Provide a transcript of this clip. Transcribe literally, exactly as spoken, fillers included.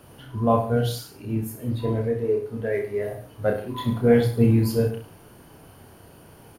Blockers is generally a good idea, but it requires the user